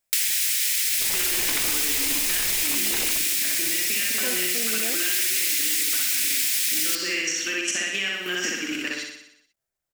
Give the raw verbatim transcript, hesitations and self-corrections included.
Entonces revisaría una certificación.